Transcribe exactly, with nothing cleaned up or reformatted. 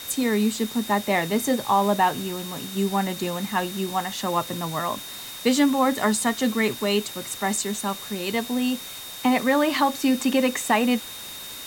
here, you should put that there. This is all about you and what you want to do and how you want to show up in the world. Vision boards are such a great way to express yourself creatively, and it really helps you to get excited